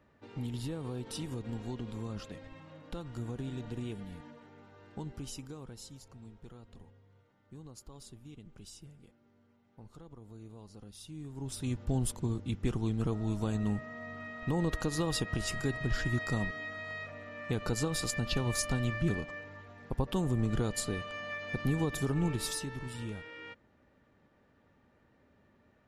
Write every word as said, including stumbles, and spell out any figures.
Нельзя войти в одну воду дважды. Так говорили древние. Он присягал российскому императору, и он остался верен присяге. Он храбро воевал за Россию в русско-японскую и Первую мировую войну, но он отказался присягать большевикам и оказался сначала в стане белых, а потом в эмиграции. От него отвернулись все друзья.